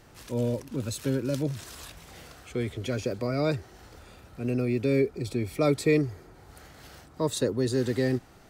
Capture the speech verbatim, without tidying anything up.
or with a spirit level. Sure you can judge that by eye. And then all you do is do floating, offset wizard again,